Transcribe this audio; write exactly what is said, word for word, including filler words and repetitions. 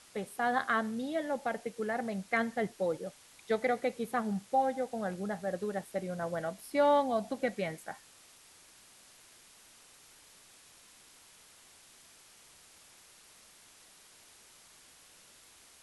pesada. A mí en lo particular me encanta el pollo. Yo creo que quizás un pollo con algunas verduras sería una buena opción. ¿O tú qué piensas?